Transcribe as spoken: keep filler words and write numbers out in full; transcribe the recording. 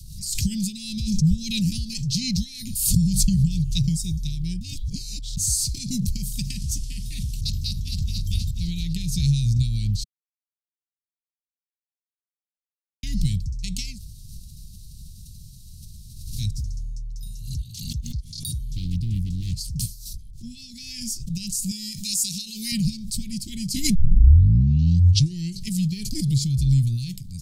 Crimson armor, Warden helmet, G-Drag, forty-one thousand damage. So pathetic. I mean, I guess it has nine. Stupid. It gains. Yeah, we do even less. Well, guys, that's the that's the Halloween Hunt twenty twenty-two. If you did, please be sure to leave a like.